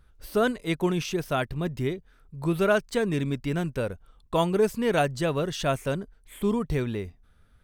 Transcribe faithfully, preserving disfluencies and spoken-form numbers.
सन एकोणीसशे साठ मध्ये गुजरातच्या निर्मितीनंतर काँग्रेसने राज्यावर शासन सुरू ठेवले.